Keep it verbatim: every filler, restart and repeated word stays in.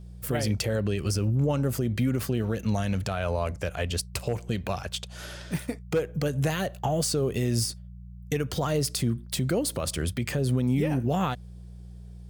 phrasing right. terribly. It was a wonderfully, beautifully written line of dialogue that I just totally botched. but but that also is, it applies to to Ghostbusters, because when you yeah. watch